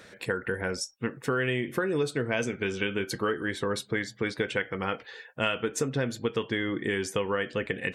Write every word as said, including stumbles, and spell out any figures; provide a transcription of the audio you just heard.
character has, for any for any listener who hasn't visited, it's a great resource. Please please go check them out. Uh, but sometimes what they'll do is they'll write like an